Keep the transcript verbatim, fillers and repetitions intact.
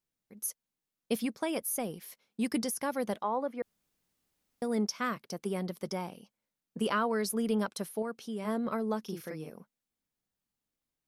If you play it safe, you could discover that all of your are still intact at the end of the day. The hours leading up to four p m are lucky for you.